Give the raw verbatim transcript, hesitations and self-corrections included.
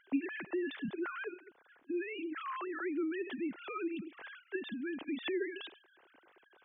This is not me calling or even meant to be funny. This is meant to be serious.